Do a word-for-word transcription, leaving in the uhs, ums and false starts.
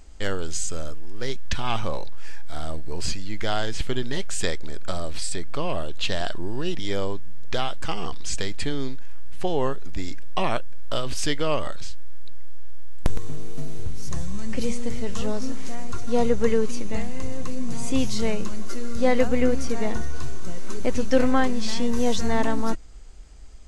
Arizona, uh, Lake Tahoe. Uh, we'll see you guys for the next segment of cigar chat radio dot com. Stay tuned for the art of cigars. Кристофер Джозеф, я люблю тебя. Си Джей, я люблю тебя. Этот дурманящий нежный аромат